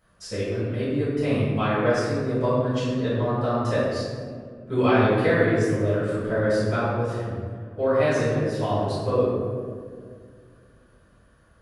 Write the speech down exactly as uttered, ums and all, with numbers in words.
statement may be obtained by arresting the above-mentioned Edmond Dantès, who either carries the letter for Paris about with him, or has it in his father's abode.